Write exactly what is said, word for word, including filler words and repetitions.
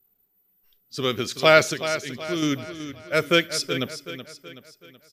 Some of his classics include Ethics in the